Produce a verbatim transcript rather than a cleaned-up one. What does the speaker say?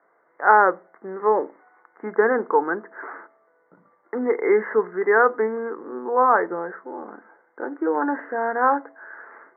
Uh, well, you didn't comment. Eso, Virya, be why, guys? Why? Don't you want a shout out?